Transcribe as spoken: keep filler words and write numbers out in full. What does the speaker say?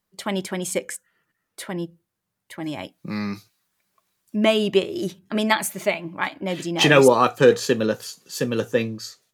twenty twenty-six, twenty twenty-eight. Mm. Maybe. I mean, that's the thing, right? Nobody knows. Do you know what? I've heard similar similar things.